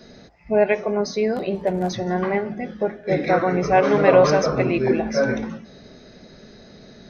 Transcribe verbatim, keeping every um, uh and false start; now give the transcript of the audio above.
Fue reconocido internacionalmente por protagonizar numerosas películas.